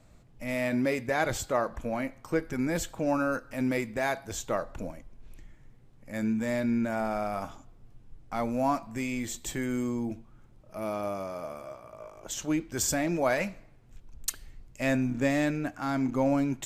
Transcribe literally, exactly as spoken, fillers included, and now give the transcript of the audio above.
and made that a start point, clicked in this corner and made that the start point. And then uh, I want these to uh, sweep the same way, and then I'm going